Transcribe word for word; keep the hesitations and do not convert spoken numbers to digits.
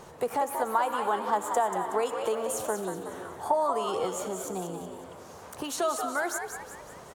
Because the Mighty One has done great things for me. Holy is his name. He shows mercy